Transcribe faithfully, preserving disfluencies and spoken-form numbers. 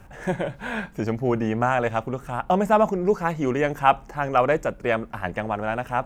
สีชมพูดีมากเลยครับคุณลูกค้าเออไม่ทราบว่าคุณลูกค้าหิวหรือยังครับทางเราได้จัดเตรียมอาหารกลางวันไว้แล้วนะครับ